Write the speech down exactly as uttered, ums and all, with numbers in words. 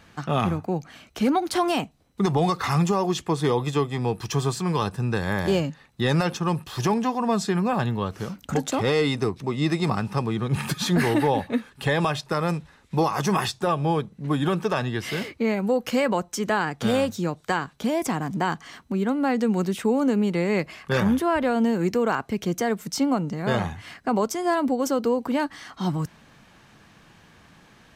아. 이러고 개멍청해. 근데 뭔가 강조하고 싶어서 여기저기 뭐 붙여서 쓰는 것 같은데 예. 옛날처럼 부정적으로만 쓰이는 건 아닌 것 같아요. 그렇죠. 뭐 개 이득, 뭐 이득이 많다 뭐 이런 뜻인 거고 개 맛있다는 뭐 아주 맛있다 뭐, 뭐 이런 뜻 아니겠어요? 예, 뭐 개 멋지다, 개 네. 귀엽다, 개 잘한다 뭐 이런 말들 모두 좋은 의미를 네. 강조하려는 의도로 앞에 개자를 붙인 건데요. 네. 그러니까 멋진 사람 보고서도 그냥 아 뭐